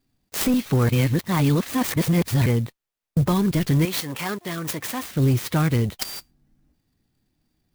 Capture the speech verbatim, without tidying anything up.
C four Evitayov Saskasnetzarid. Bomb detonation countdown successfully started.